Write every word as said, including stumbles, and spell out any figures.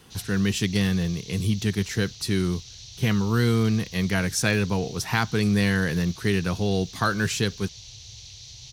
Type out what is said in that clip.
after in Michigan, and, and he took a trip to Cameroon and got excited about what was happening there, and then created a whole partnership with